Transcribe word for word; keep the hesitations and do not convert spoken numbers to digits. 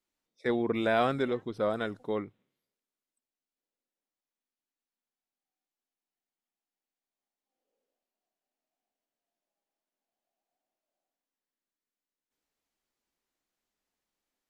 Se burlaban de los que usaban alcohol.